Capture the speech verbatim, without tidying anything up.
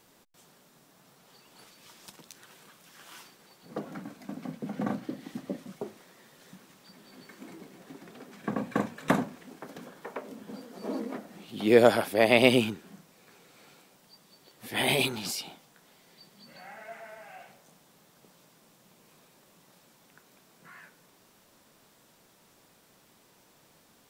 Ja, fijn. Fijn is hij.